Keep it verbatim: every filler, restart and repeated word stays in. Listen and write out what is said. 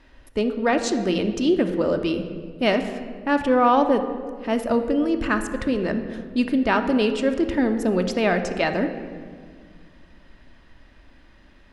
Think wretchedly indeed of Willoughby, if, after all that has openly passed between them, you can doubt the nature of the terms on which they are together.